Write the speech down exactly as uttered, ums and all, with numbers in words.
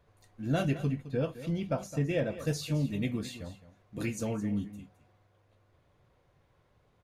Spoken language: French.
L'un des producteurs finit par céder à la pression des négociants, brisant l'unité.